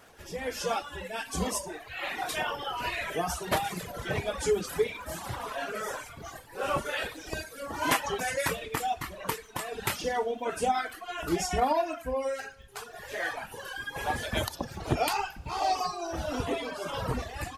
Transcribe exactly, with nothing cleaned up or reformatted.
Chair shot, but not twisted. Across the line, getting up to his feet. Just setting it up. Gonna hit the chair one more time. He's calling for it. Chair down. Oh! Oh!